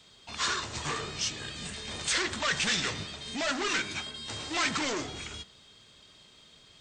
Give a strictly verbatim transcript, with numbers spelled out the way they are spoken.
Persian, take my kingdom, my women, my gold.